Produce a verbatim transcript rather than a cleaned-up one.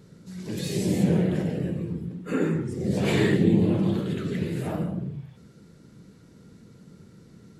Le Seigneur est avec nous. C'est béni entre toutes les femmes.